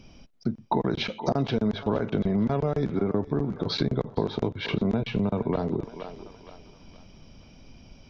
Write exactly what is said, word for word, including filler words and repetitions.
The college anthem is written in Malay, the Republic of Singapore's official national language.